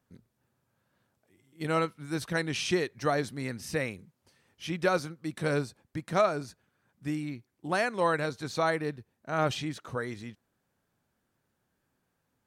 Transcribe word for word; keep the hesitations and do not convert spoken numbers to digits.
You know, this kind of shit drives me insane. She doesn't because because the landlord has decided, oh, she's crazy.